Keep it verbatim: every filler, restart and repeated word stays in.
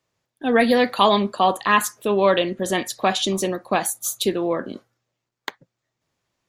A regular column called "Ask the Warden" presents questions and requests to the Warden.